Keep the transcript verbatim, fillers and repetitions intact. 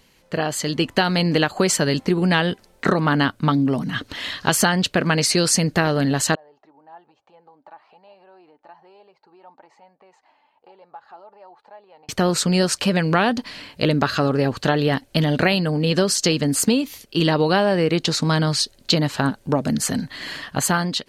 Tras el dictamen de la jueza del tribunal, Romana Manglona. Assange permaneció sentado en la sala del tribunal vistiendo un traje negro y detrás de él estuvieron presentes el embajador de Australia en Estados Unidos, Kevin Rudd, el embajador de Australia en el Reino Unido, Stephen Smith, y la abogada de derechos humanos, Jennifer Robinson. Assange